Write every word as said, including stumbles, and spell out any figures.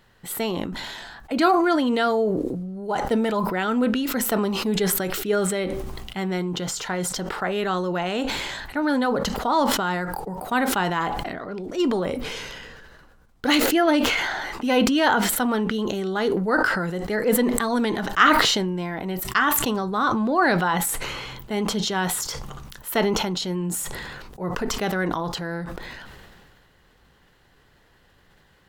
Same. I don't really know what the middle ground would be for someone who just like feels it and then just tries to pray it all away. I don't really know what to qualify or, or quantify that or label it. But I feel like the idea of someone being a light worker, that there is an element of action there, and it's asking a lot more of us than to just set intentions or put together an altar.